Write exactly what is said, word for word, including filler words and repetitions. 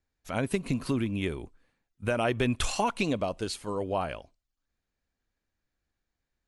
I think including you, that I've been talking about this for a while.